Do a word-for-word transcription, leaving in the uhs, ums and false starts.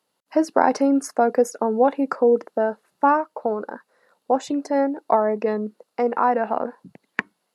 His writings focused on what he called the "Far Corner": Washington, Oregon, and Idaho.